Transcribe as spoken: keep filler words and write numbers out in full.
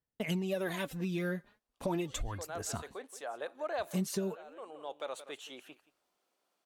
and the other half of the year pointed towards the sun. And so